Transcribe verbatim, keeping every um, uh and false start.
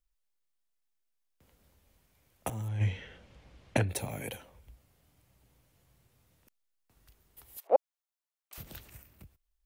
I am tired.